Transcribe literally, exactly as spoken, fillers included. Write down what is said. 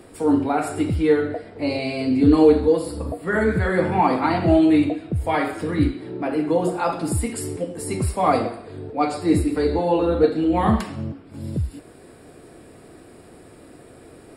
from plastic here, and you know it goes very very high. I am only five three, but it goes up to six six five. Watch this. If I go a little bit more,